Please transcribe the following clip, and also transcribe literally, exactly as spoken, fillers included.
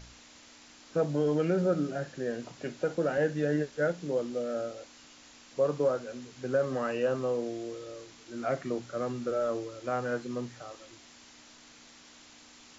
طب وبالنسبة للأكل يعني كنت بتاكل عادي أي أكل ولا برضو عن- بلان معينة و- للأكل والكلام ده، ولا أنا لازم أمشي على